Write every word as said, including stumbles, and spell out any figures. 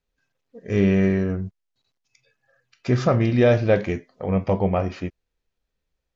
Eh, ¿Qué familia es la que, una un poco más difícil?